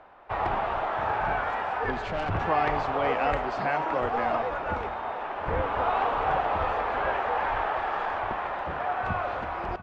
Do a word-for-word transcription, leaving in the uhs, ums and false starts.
He's trying to pry his way out of his half guard now.